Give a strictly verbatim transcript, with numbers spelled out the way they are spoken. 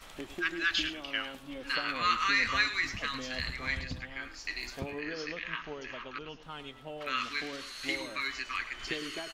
There should that, be that female around here no, somewhere. I, I, I always count it anyway, just because it is what, what we're really looking for is like a little tiny hole but in the forest floor. So you've got